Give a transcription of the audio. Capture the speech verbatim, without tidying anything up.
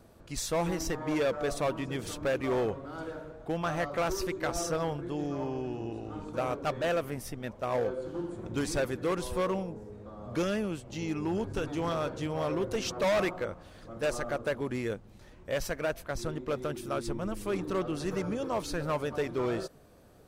que só recebia pessoal de nível superior, com uma reclassificação do, da tabela vencimental dos servidores, foram ganhos de luta, de uma, de uma luta histórica dessa categoria. Essa gratificação de plantão de final de semana foi introduzida em mil novecentos e noventa e dois.